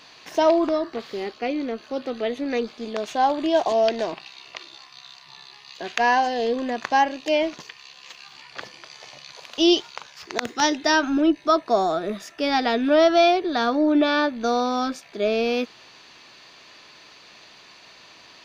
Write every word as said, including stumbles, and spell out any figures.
sauro, porque acá hay una foto, parece un anquilosaurio o no. Acá hay una parque. Y nos falta muy poco. Nos queda la nueve, la una, dos, tres,